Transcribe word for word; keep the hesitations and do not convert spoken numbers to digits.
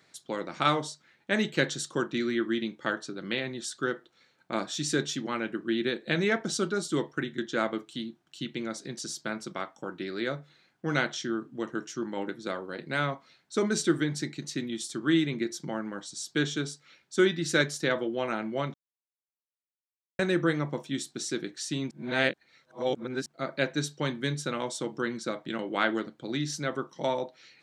explore the house, and he catches Cordelia reading parts of the manuscript. Uh, she said she wanted to read it, and the episode does do a pretty good job of keep, keeping us in suspense about Cordelia. We're not sure what her true motives are right now. So Mister Vincent continues to read and gets more and more suspicious, so he decides to have a one-on-one. And they bring up a few specific scenes. And I, oh, and this, uh, at this point, Vincent also brings up, you know, why were the police never called?